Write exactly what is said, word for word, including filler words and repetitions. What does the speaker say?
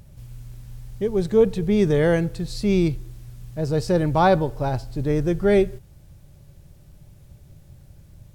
It was good to be there and to see, as I said in Bible class today, the great